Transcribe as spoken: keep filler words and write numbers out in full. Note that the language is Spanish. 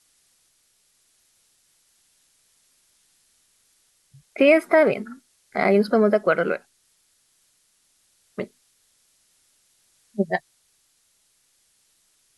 Sí, está bien. Ahí nos ponemos de acuerdo luego. Bien.